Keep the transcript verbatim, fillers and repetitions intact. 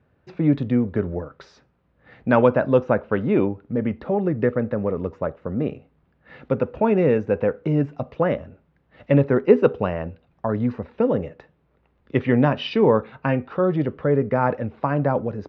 for you to do good works. Now, what that looks like for you may be totally different than what it looks like for me. But the point is that there is a plan. And if there is a plan, are you fulfilling it? If you're not sure, I encourage you to pray to God and find out what His